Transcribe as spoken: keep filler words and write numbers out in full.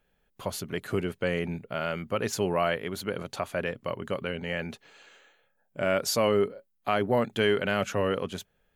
possibly could have been, um, but it's all right. It was a bit of a tough edit, but we got there in the end. Uh, so I won't do an outro. It'll just